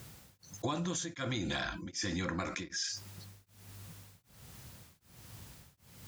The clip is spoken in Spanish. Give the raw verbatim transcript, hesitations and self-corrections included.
¿Cuándo se camina, mi señor marqués?